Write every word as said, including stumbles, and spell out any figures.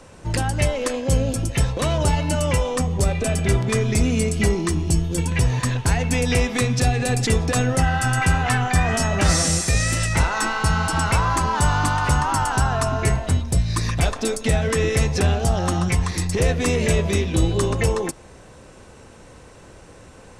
Heavy, heavy load.